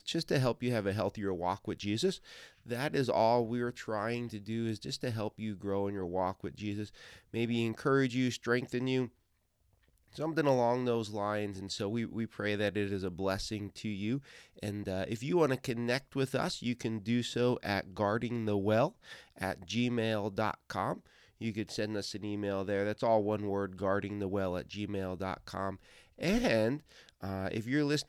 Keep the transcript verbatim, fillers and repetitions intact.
just to help you have a healthier walk with Jesus. That is all we're trying to do, is just to help you grow in your walk with Jesus, maybe encourage you, strengthen you, something along those lines. And so we, we pray that it is a blessing to you. And uh, if you want to connect with us, you can do so at guarding the well at gmail dot com. You could send us an email there. That's all one word, guarding the well at gmail dot com. And uh, if you're listening